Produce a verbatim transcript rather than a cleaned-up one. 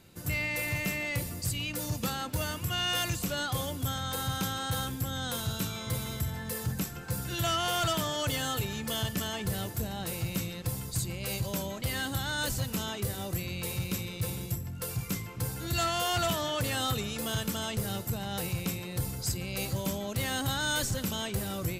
Kair, se onya hasang mayaw re.